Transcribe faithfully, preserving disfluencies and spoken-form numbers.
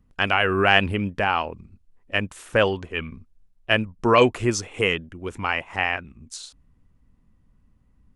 And I ran him down, and felled him, and broke his head with my hands.